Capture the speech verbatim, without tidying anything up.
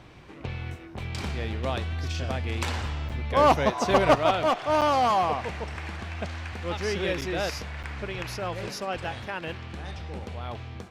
Yeah, you're right, because Shimagi would go oh. for it two in a row. Rodriguez is dead. Putting himself inside that cannon. Wow.